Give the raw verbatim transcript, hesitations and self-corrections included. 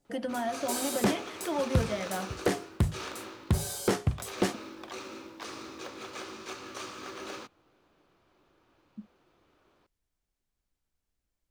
कि तुम्हारा सॉन्ग नहीं बजे तो वो भी हो जाएगा।